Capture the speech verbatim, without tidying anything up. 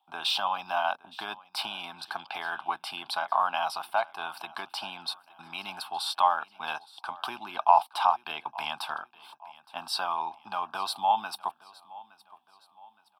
that's showing that good teams compared with teams that aren't as effective, the good teams meetings will start with completely off-topic banter. And so, you know, those moments